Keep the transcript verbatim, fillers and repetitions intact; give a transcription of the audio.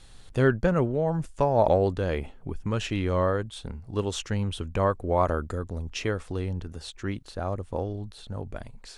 There had been a warm thaw all day, with mushy yards and little streams of dark water gurgling cheerfully into the streets out of old snowbanks.